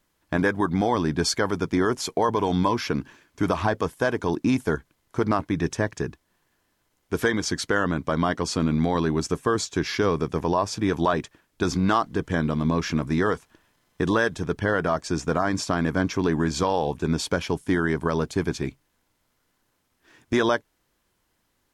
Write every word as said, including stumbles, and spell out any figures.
and Edward Morley discovered that the Earth's orbital motion through the hypothetical ether could not be detected. The famous experiment by Michelson and Morley was the first to show that the velocity of light does not depend on the motion of the Earth. It led to the paradoxes that Einstein eventually resolved in the special theory of relativity. The elect